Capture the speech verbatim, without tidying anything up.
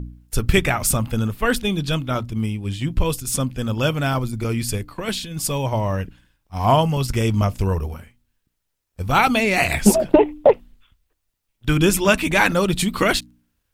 to pick out something. And the first thing that jumped out to me was you posted something eleven hours ago. You said, crushing so hard, I almost gave my throat away. If I may ask, do this lucky guy know that you crushed?